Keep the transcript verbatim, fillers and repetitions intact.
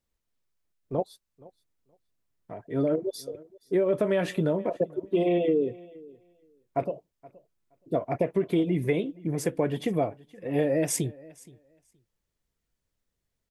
Não, ah, eu, eu, não sei. eu, eu também acho que não, até porque. Até, não, até porque ele vem e você pode ativar. É, é assim.